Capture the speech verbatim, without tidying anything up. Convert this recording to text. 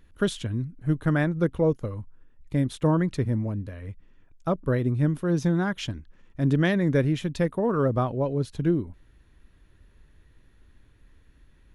Christian, who commanded the Clotho, came storming to him one day, upbraiding him for his inaction, and demanding that he should take order about what was to do.